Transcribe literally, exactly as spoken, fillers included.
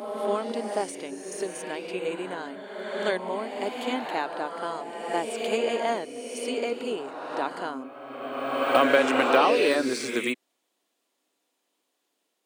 Formed investing since nineteen eighty-nine. Learn more at cancap dot com. That's K A N C A P dot com. I'm Benjamin Dolly, and this is the V